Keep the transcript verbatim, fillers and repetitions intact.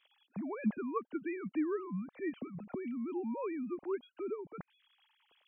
You went and looked at the empty room, the casement between the middle volumes of which stood open.